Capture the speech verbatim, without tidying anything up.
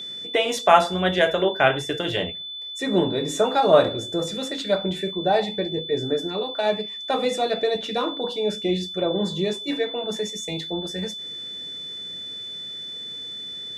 e tem espaço numa dieta low carb e cetogênica. Segundo, eles são calóricos, então se você tiver com dificuldade de perder peso mesmo na low carb, talvez valha a pena tirar um pouquinho os queijos por alguns dias e ver como você se sente, como você responde.